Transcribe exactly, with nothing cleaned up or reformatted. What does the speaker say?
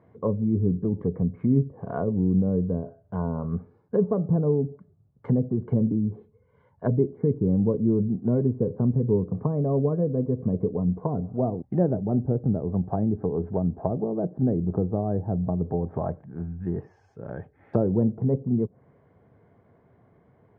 of you who built a computer will know that um, the front panel connectors can be a bit tricky, and what you would notice that some people will complain, oh, why don't they just make it one plug? Well, you know that one person that will complain if it was one plug? Well, that's me, because I have motherboards like this. So, so when connecting your